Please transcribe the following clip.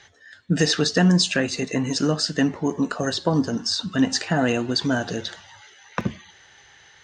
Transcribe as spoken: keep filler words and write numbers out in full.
This was demonstrated in his loss of important correspondence when its carrier was murdered.